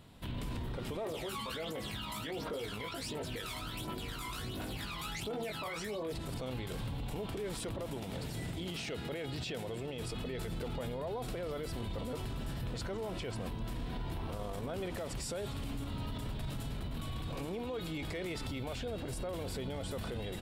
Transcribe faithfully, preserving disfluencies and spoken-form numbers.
Как туда заходит в багажник девушка метр семьдесят пять. Что меня поразило в этих автомобилях? Ну, прежде всего, продуманность. И еще, прежде чем, разумеется, приехать в компанию Уралавто, я залез в интернет. И скажу вам честно, на американский сайт немногие корейские машины представлены в Соединенных Штатах Америки.